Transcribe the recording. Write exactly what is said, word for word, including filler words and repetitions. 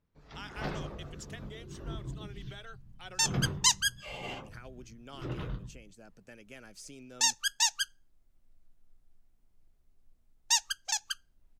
I, I don't know. If it's ten games from now and it's not any better, I don't know. How would you not be able to change that? But then again, I've seen them